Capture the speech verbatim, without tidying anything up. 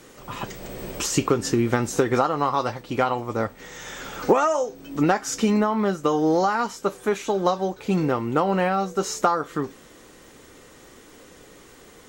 sequence of events there, because I don't know how the heck he got over there. Well, the next kingdom is the last official level kingdom, known as the Starfruit